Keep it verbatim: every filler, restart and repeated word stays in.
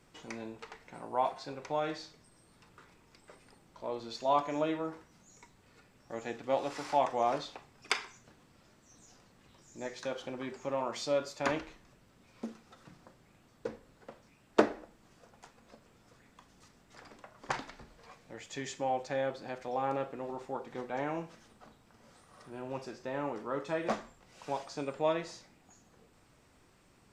and then kind of rocks into place. Close this locking lever. Rotate the belt lifter clockwise. Next step is going to be to put on our suds tank. There's two small tabs that have to line up in order for it to go down. And then once it's down, we rotate it, clunks into place.